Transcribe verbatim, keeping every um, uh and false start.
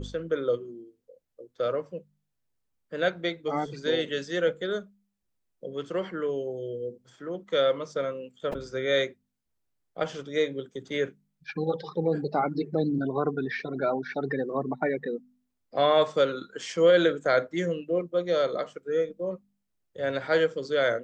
سيمبل لو لو تعرفوا، هناك بيكبر في زي جزيرة كده، وبتروح له بفلوكة مثلا خمس دقايق عشر دقايق بالكتير. مش هو تقريبا بتعديك باين من الغرب للشرق أو الشرق للغرب حاجة كده؟ اه فالشوية اللي بتعديهم دول بقى العشر دقايق دول يعني حاجة فظيعة يعني.